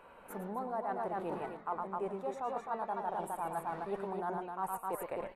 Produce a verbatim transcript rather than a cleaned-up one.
мың адам тіркелген, ал індетке шалдыққан адамдардың саны екі мыңнан асып кеткен.